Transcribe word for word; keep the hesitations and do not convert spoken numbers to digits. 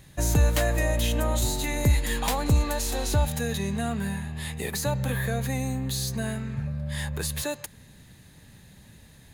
Se ve věčnosti, honíme se za vteřinami, jak za prchavým snem, bez před